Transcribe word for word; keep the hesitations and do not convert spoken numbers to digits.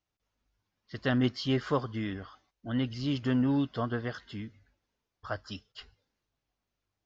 C'est un métier fort dur, on exige de nous tant de vertus… pratiques.